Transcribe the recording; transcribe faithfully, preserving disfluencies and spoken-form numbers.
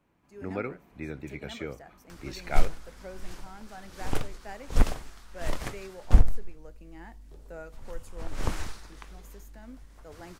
Número d'identificació fiscal. But they will also be looking at the court's role in the constitutional system, the length